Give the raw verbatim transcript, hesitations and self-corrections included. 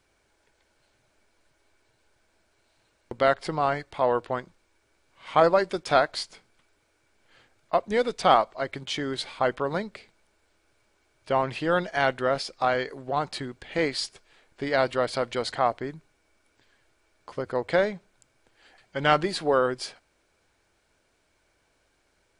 Go back to my PowerPoint, highlight the text. Up near the top, I can choose hyperlink. Down here in address, I want to paste the address I've just copied. Click OK. And now these words